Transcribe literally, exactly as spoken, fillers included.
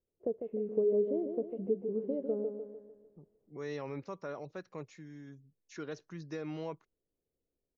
T'as pu voyager, t'as pu découvrir. euh, Oui, en même temps, t'as, en fait, quand tu, tu restes plus d'un mois